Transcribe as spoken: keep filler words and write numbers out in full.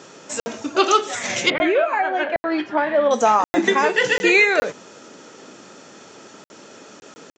You are like a retarded little dog. How cute.